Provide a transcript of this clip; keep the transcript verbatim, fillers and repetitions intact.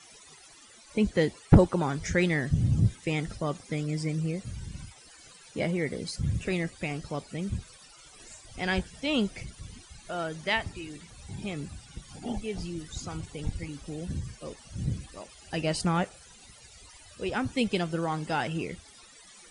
I think the Pokemon Trainer fan club thing is in here. Yeah, here it is. Trainer fan club thing. And I think uh, that dude, him, he gives you something pretty cool. Oh, well, I guess not. Wait, I'm thinking of the wrong guy here.